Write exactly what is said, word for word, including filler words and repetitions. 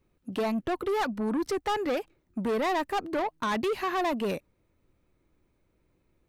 ᱜᱮᱝᱴᱚᱠ ᱨᱮᱭᱟᱜ ᱵᱩᱨᱩ ᱪᱮᱛᱟᱱ ᱨᱮ ᱵᱮᱲᱟ ᱨᱟᱠᱟᱵ ᱫᱚ ᱟᱹᱰᱤ ᱦᱟᱦᱟᱲᱟ ᱜᱮ !